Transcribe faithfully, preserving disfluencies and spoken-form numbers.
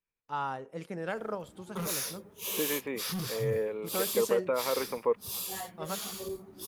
al el general Ross, tú sabes cuál es, ¿no? Sí, sí, sí, el que interpreta a Harrison Ford. Ajá.